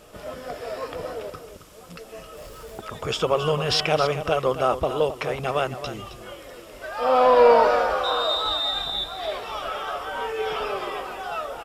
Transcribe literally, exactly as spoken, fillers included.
Con questo pallone scaraventato da Pallocca in avanti.